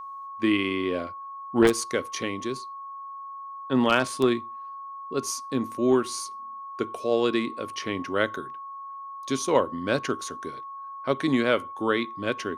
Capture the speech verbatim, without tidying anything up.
the uh, risk of changes. And lastly, let's enforce the quality of change record, just so our metrics are good. How can you have great metrics